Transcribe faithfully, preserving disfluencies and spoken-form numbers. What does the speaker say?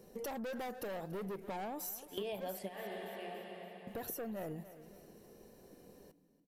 Directeur débateur des dépenses. diez, doce años. Personnel.